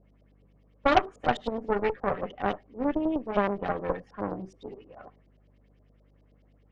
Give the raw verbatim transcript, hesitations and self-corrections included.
Both sessions were recorded at Rudy Van Gelder's home studio.